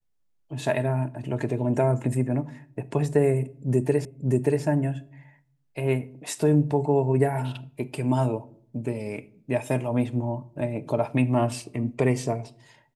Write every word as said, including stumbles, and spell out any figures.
O sea, era lo que te comentaba al principio, ¿no? Después de, de tres, de tres años, eh, estoy un poco ya eh, quemado de, de hacer lo mismo eh, con las mismas empresas.